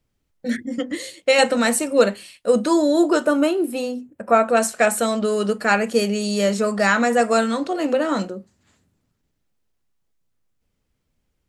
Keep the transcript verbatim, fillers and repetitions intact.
É, eu tô mais segura. O do Hugo eu também vi com a classificação do, do cara que ele ia jogar, mas agora eu não tô lembrando.